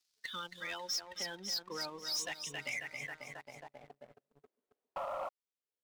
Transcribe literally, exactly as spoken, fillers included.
Conrail's Pens Grove Secondary.